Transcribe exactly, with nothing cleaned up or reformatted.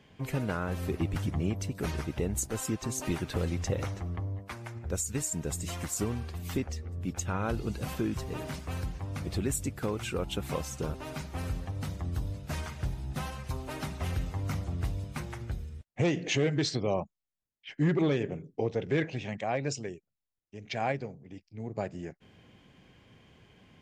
Kanal für Epigenetik und evidenzbasierte Spiritualität. Das Wissen, das dich gesund, fit, vital und erfüllt hält. Mit Holistic Coach Roger Foster. Hey, schön bist du da. Überleben oder wirklich ein geiles Leben. Die Entscheidung liegt nur bei dir.